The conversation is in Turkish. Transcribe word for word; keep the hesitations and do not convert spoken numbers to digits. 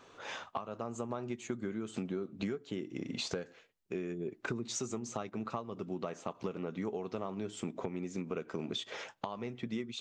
Aradan zaman geçiyor, görüyorsun, diyor. Diyor ki işte e, kılıçsızım, saygım kalmadı buğday saplarına, diyor. Oradan anlıyorsun komünizm bırakılmış. Amentü diye bir